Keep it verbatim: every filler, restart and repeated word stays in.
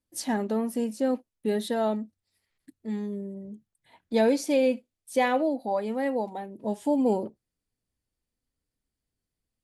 抢东西就比如说，嗯，有一些家务活，因为我们我父母